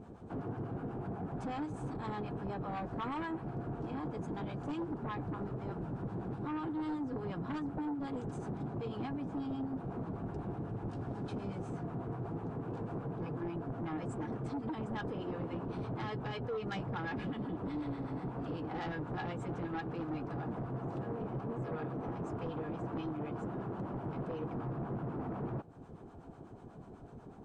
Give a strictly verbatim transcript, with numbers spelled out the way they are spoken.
test, and if we have our car, yeah, that's another thing. Apart from if we have partners, we have husband that is paying everything, which is like mine. No, it's not. No, it's not paying everything. I, I pay my car. yeah, I said to him I pay my car. So yeah, he's alright with that. He's paid or he's paying the rest. I pay the car.